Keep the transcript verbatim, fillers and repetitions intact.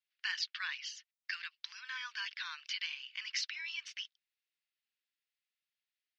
best price. Go to Blue Nile dot com today and experience the